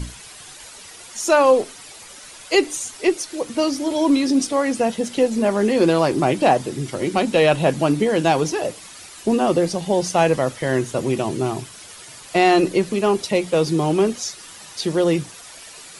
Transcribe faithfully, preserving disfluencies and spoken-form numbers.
So it's it's those little amusing stories that his kids never knew. And they're like, my dad didn't drink. My dad had one beer and that was it. Well, no, there's a whole side of our parents that we don't know. And if we don't take those moments to really